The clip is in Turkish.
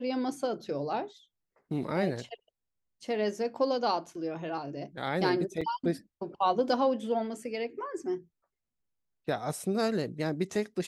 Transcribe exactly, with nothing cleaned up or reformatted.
Buraya masa atıyorlar. Hı, Ee, aynen. çe- çerez ve kola dağıtılıyor herhalde. Aynen Yani bir tek dış, bu pahalı, daha ucuz olması gerekmez mi? ya aslında öyle. Yani bir tek dış